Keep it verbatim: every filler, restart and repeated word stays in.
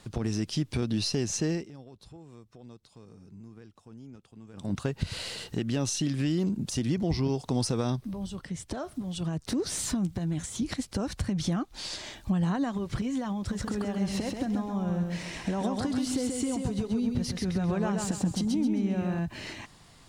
pour les équipes du C S C. Et on retrouve pour notre nouvelle chronique, notre nouvelle rentrée, eh bien Sylvie. Sylvie, bonjour, comment ça va ? Bonjour Christophe, bonjour à tous. Ben merci Christophe, très bien. Voilà, la reprise, la rentrée scolaire est faite. Maintenant, euh, alors rentrée du C S C, on peut dire oui, parce que ben voilà, ça continue, mais... Euh,